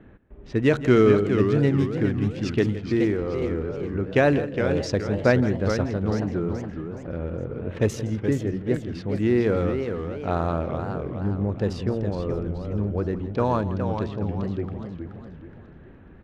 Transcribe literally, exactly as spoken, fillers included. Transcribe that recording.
C'est-à-dire que la dynamique d'une fiscalité euh, locale euh, s'accompagne d'un certain nombre de euh, facilités, j'allais dire, qui sont liées euh, à une augmentation euh, du nombre d'habitants, à une augmentation du nombre des communes.